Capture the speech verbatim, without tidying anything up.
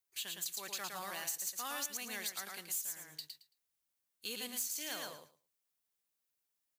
for Travelers as far as wingers are concerned. Even still,